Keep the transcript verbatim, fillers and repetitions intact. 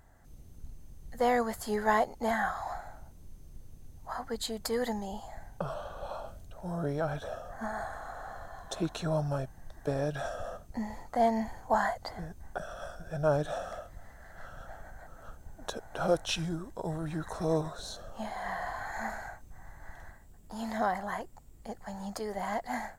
There with you right now. What would you do to me? Uh, don't worry, I'd take you on my bed. Then what? Then I'd t- touch you over your clothes. Yeah. You know I like it when you do that.